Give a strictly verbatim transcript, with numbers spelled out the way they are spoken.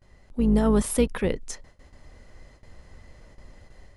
We know a secret.